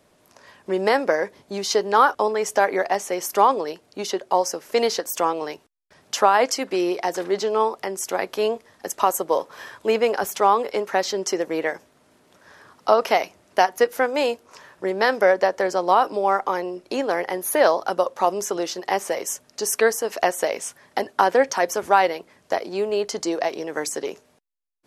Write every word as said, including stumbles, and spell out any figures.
Remember, you should not only start your essay strongly, you should also finish it strongly. Try to be as original and striking as possible, leaving a strong impression to the reader. Okay, that's it from me. Remember that there's a lot more on eLearn and S I L about problem solution essays, discursive essays, and other types of writing that you need to do at university.